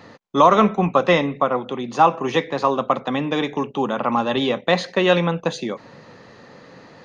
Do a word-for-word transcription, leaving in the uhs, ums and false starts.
L'òrgan competent per autoritzar el projecte és el Departament d'Agricultura, Ramaderia, Pesca i Alimentació.